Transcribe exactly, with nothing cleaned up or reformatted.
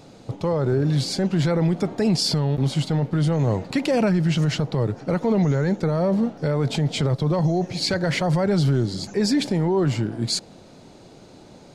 Ele sempre gera muita tensão no sistema prisional. O que, que era a revista vexatória? Era quando a mulher entrava, ela tinha que tirar toda a roupa e se agachar várias vezes. Existem hoje